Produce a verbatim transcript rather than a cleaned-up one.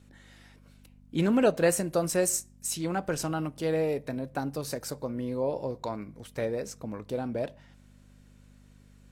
Y número tres, entonces, si una persona no quiere tener tanto sexo conmigo o con ustedes, como lo quieran ver,